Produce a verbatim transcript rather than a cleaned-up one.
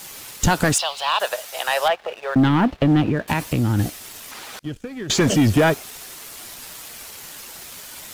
talk ourselves out of it. And I like that you're not and that you're acting on it. You figure since he's got